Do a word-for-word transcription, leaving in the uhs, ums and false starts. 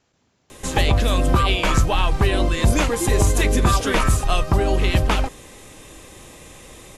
Fame comes with ease, while real is lyricists stick to the streets of real hip-hop.